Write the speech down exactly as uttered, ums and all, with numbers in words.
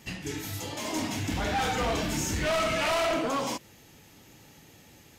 I have drugs. Go, go!